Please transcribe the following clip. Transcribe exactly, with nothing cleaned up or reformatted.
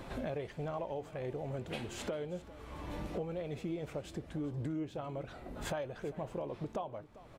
en regionale overheden om hen te ondersteunen om hun energieinfrastructuur duurzamer, veiliger, maar vooral ook betaalbaar